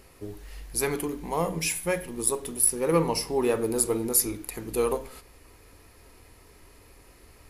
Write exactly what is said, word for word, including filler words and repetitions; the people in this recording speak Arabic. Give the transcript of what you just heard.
زي ما تقول، ما مش فاكر بالظبط، بس غالبا مشهور يعني بالنسبة للناس اللي بتحب تقرا.